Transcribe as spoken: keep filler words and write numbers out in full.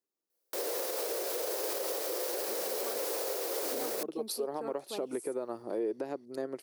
برضه بصراحة ما روحتش قبل كده انا دهب، نعمل